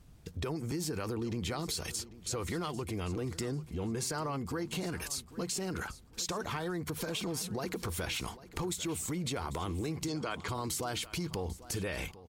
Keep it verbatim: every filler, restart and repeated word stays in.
don't visit other leading job sites. So if you're not looking on LinkedIn, you'll miss out on great candidates like Sandra. Start hiring professionals like a professional. Post your free job on linkedin dot com slash people today.